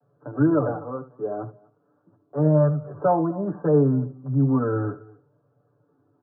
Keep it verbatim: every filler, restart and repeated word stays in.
Really? Hooks, yeah. And so when you say you were